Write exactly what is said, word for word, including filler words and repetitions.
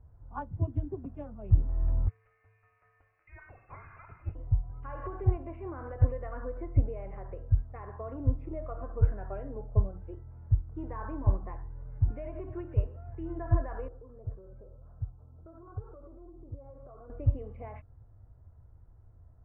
আজ পর্যন্ত বিচার হয়নি। হাইকোর্টের নির্দেশে মামলা তুলে দেওয়া হয়েছে সিবিআইয়ের হাতে। তারপরই মিছিলের কথা ঘোষণা করেন মুখ্যমন্ত্রী। কি দাবি মমতার? ডেরেকের টুইটে তিন দফা দাবির উল্লেখ রয়েছে। প্রথমত, প্রতিদিন সিবিআইয়ের তদন্তে কি উঠে আসে